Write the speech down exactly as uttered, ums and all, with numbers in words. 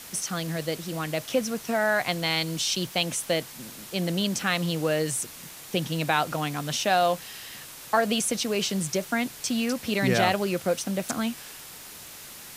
was telling her that he wanted to have kids with her, and then she thinks that in the meantime he was thinking about going on the show. Are these situations different to you, Peter and yeah. Jed? Will you approach them differently?